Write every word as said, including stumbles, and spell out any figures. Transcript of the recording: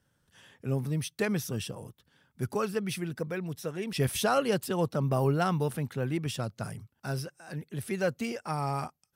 הם עובדים שתים עשרה שעות, וכל זה בשביל לקבל מוצרים שאפשר לייצר אותם בעולם באופן כללי בשעתיים. אז לפי דעתי,